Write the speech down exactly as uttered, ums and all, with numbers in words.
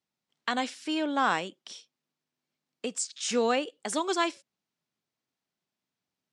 And I feel like it's joy. As long as I